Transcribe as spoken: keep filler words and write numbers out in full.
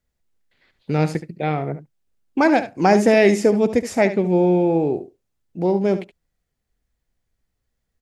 Nossa, que da hora. Mano, mas é isso, eu vou ter que sair, que eu vou. Vou meio que